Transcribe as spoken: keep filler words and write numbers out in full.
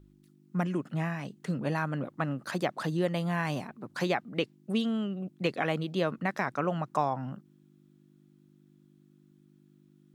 มันหลุดง่ายถึงเวลามันแบบมันขยับเขยื้อนได้ง่ายอ่ะแบบขยับเด็กวิ่งเด็กอะไรนิดเดียวหน้ากากก็ลงมากอง